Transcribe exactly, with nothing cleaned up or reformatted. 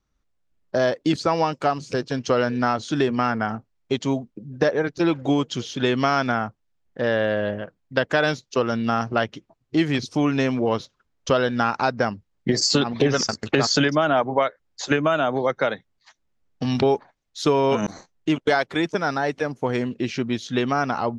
uh, if someone comes searching for na Suleimana, it will directly go to Suleimana, uh, the current Tolana, like if his full name was Tolana Adam. It's, it's, it's Suleimana Abubakar. Suleimana Abubakar. Mbo. So mm. if we are creating an item for him, it should be Suleimana